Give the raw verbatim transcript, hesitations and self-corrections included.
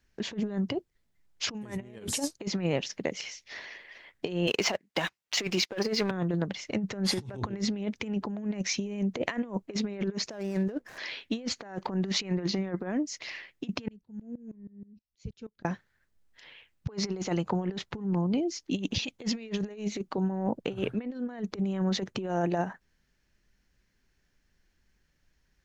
su ayudante, su mano derecha Smithers. Smithers, gracias. Eh, esa, ya, soy disperso y se me van los nombres. Entonces va con Smithers, tiene como un accidente. Ah, no, Smithers lo está viendo y está conduciendo el señor Burns y tiene como un... se choca, pues se le salen como los pulmones y Smithers le dice como, eh, Ajá. menos mal teníamos activada la...